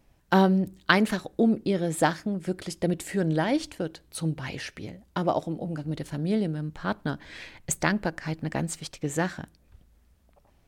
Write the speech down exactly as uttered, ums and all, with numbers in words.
Ähm, einfach um ihre Sachen wirklich, damit Führen leicht wird, zum Beispiel, aber auch im Umgang mit der Familie, mit dem Partner, ist Dankbarkeit eine ganz wichtige Sache.